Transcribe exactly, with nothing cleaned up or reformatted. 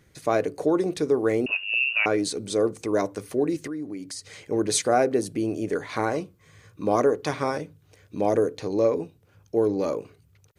classified according to the range of values observed throughout the forty-three weeks and were described as being either high, moderate to high, moderate to low, or low.